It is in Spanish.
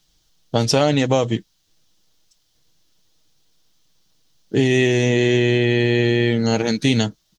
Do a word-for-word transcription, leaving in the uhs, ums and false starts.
Tanzania, papi. Eh, en Argentina.